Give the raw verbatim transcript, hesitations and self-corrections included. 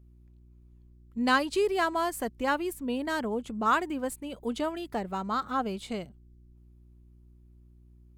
નાઇજીરિયામાં સત્તાવીસ મેના રોજ બાળ દિવસની ઉજવણી કરવામાં આવે છે.